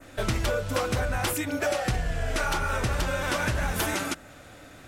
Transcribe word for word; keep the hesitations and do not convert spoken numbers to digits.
Mtoto akana sindo